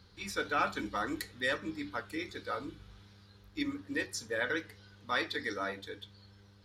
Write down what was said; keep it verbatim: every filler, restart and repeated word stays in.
Dieser Datenbank werden die Pakete dann im Netzwerk weitergeleitet.